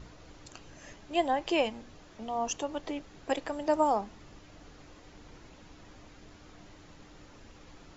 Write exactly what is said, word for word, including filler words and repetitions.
Не, ну окей, но что бы ты порекомендовала?